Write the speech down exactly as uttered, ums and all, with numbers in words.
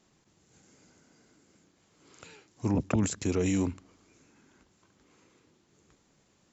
рутульский район